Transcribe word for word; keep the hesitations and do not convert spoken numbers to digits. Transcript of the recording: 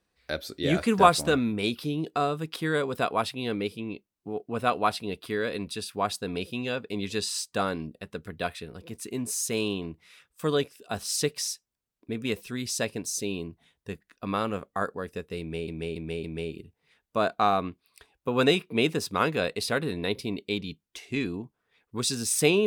Absolutely. Yeah, you could definitely. watch the making of Akira without watching a making without watching Akira and just watch the making of, and you're just stunned at the production. Like, it's insane for like a six, maybe a three second scene, the amount of artwork that they made, made, made, made. But, um, but when they made this manga, it started in nineteen eighty-two, which is the same